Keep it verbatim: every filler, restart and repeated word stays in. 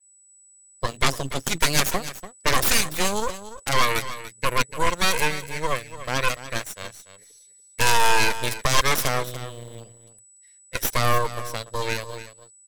contaste un poquito en eso, pero sí, yo, a ver, que recuerdo, he vivido en varias casas. Eh, mis padres han estado pasando, digamos,